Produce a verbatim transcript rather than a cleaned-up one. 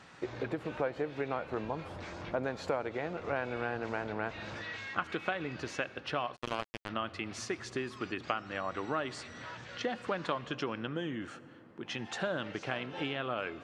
a different place every night for a month, and then start again, round and round and round and round. After failing to set the charts like in the nineteen sixties with his band The Idle Race, Jeff went on to join The Move, which in turn became E L O.